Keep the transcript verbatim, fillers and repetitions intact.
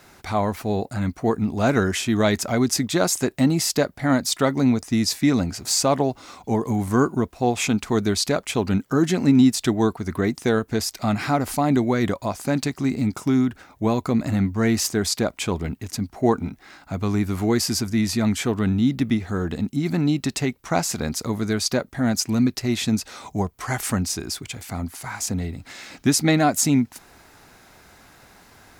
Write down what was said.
powerful and important letter, she writes, I would suggest that any step-parent struggling with these feelings of subtle or overt repulsion toward their stepchildren urgently needs to work with a great therapist on how to find a way to authentically include, welcome, and embrace their stepchildren. It's important. I believe the voices of these young children need to be heard and even need to take precedence over their step-parents' limitations or preferences, which I found fascinating. This may not seem